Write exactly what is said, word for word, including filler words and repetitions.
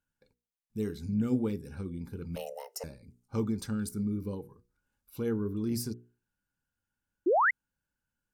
There's no way that Hogan could have made that tag. Hogan turns the move over. Flair releases